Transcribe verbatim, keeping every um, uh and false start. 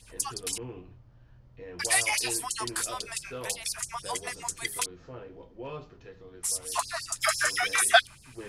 into the moon. And while in, in and of itself, that wasn't particularly funny. What was particularly funny was that it, when